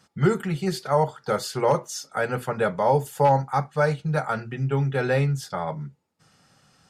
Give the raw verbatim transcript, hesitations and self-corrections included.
Möglich ist auch, dass Slots eine von der Bauform abweichende Anbindung der Lanes haben.